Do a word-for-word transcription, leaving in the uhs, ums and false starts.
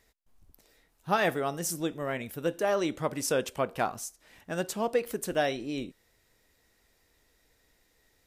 Hi everyone, this is Luke Moroney for the Daily Property Search Podcast, and the topic for today is